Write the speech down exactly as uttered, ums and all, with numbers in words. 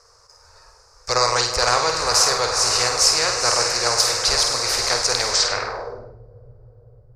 però reiteraven la seva exigència de retirar els fitxers modificats en èuscar.